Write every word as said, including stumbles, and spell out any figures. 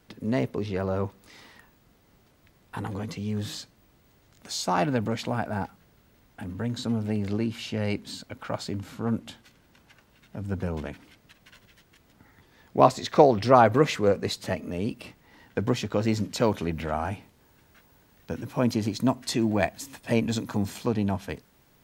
Naples yellow, and I'm going to use the side of the brush like that and bring some of these leaf shapes across in front of the building. Whilst it's called dry brushwork, this technique, the brush of course isn't totally dry, but the point is it's not too wet, the paint doesn't come flooding off it.